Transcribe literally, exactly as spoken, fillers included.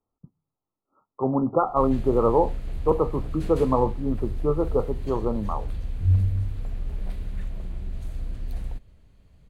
Comunicar a l'integrador tota sospita de malaltia infecciosa que afecti els animals.